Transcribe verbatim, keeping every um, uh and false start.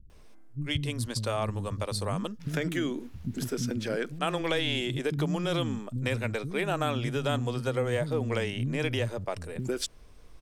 Greetings, Mister Arumugam Parasuraman. Thank you, Mister Sanjay. நான் உங்களை இதற்கு முன்னரும் நேர்கண்டிருக்கிறேன், ஆனால் இதுதான் முதல் தடவையாக உங்களை நேரடியாக பார்க்கிறேன். That's